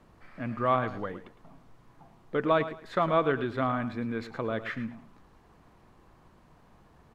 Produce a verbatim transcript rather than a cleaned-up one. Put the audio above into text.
and drive weight. But like some other designs in this collection,